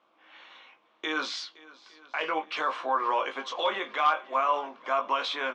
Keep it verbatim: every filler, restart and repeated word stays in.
is, I don't care for it at all. If it's all you got, well, God bless you.